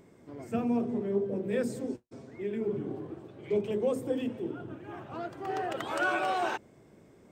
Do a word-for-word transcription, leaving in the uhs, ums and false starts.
Samo ako me odnesu ili ubiju. Dokle god ste vi tu.